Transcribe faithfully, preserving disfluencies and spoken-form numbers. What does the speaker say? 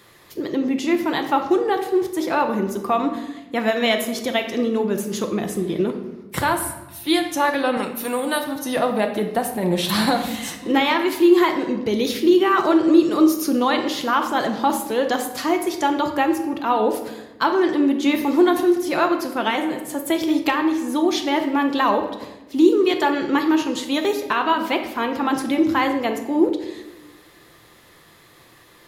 Mit einem Budget von etwa hundertfünfzig Euro hinzukommen, ja, wenn wir jetzt nicht direkt in die nobelsten Schuppen essen gehen, ne? Krass, vier Tage London. Für nur hundertfünfzig Euro, wie habt ihr das denn geschafft? Naja, wir fliegen halt mit einem Billigflieger und mieten uns zu neunten Schlafsaal im Hostel. Das teilt sich dann doch ganz gut auf. Aber mit einem Budget von hundertfünfzig Euro zu verreisen, ist tatsächlich gar nicht so schwer, wie man glaubt. Fliegen wird dann manchmal schon schwierig, aber wegfahren kann man zu den Preisen ganz gut.